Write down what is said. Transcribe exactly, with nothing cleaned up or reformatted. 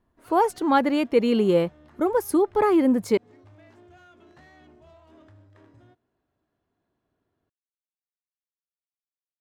First மாதிரியே தெரியலையே, ரொம்ப சூப்பரா இருந்துச்சு.